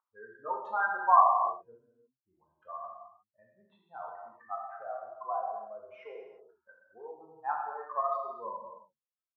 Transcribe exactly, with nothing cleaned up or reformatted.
There is no time to bother with him, he went on, and reaching out, he caught Travis gliding by the shoulder and whirled him halfway across the room.